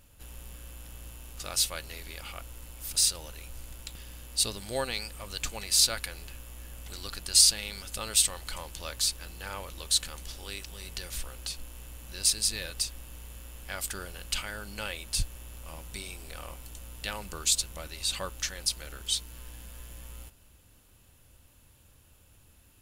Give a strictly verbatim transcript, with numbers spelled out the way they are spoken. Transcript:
classified Navy facility. So the morning of the twenty-second, we look at this same thunderstorm complex, and now it looks completely different. This is it after an entire night of being uh, downbursted by these HAARP transmitters.